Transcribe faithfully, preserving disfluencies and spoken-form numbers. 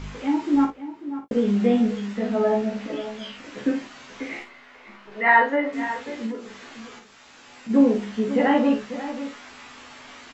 Presente, você falando às vezes, dúvida, você vai ver, você vai ver.